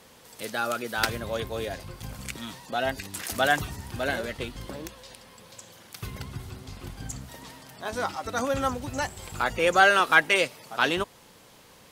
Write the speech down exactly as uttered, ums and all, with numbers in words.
එදා වගේ දාගෙන කොයි කොයි හරි. හ්ම් බලන්න බලන්න බලන්න වැටෙයි. ඇස අතට අහුවෙන්න නම් මුකුත් නැහැ. කටේ බලනවා කටේ. කලින්